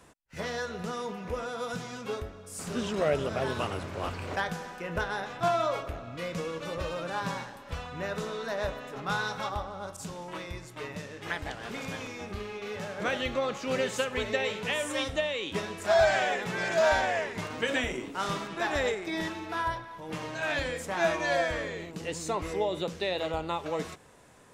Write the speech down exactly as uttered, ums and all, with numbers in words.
Hello world, you look so this is where I live. I live on his block. Back in my old neighborhood, I never left. My heart's always been here. Imagine going through this every day, every day. Hey, Vinny! Vinny! I'm back in my hometown. Hey, Vinny! There's some floors up there that are not working.